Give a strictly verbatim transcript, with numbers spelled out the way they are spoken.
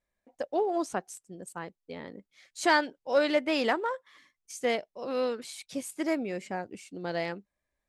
O o saç stiline sahipti yani. Şu an öyle değil ama işte o, kestiremiyor şu an üç numaraya.